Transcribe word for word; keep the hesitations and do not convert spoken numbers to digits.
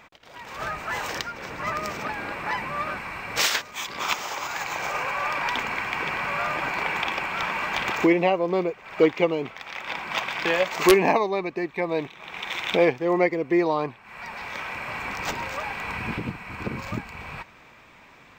If we didn't have a limit, they'd come in. Yeah. If we didn't have a limit, they'd come in. They, they were making a beeline.